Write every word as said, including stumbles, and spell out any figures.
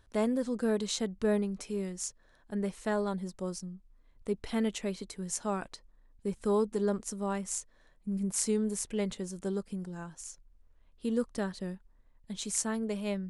Then little Gerda shed burning tears, and they fell on his bosom. They penetrated to his heart. They thawed the lumps of ice and consumed the splinters of the looking-glass. He looked at her, and she sang the hymn